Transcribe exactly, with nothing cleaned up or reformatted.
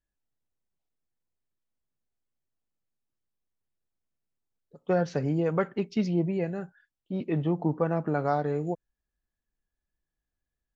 तब तो यार सही है, बट एक चीज ये भी है ना कि जो कूपन आप लगा रहे हो वो